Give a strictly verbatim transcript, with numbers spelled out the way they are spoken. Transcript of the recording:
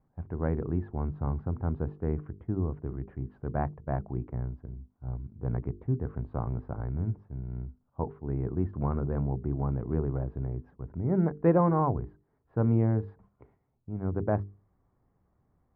I have to write at least one song. Sometimes I stay for two of the retreats. They're back-to-back weekends, and um, then I get two different song assignments, and hopefully at least one of them will be one that really resonates with me. And they don't always. Some years, you know, the best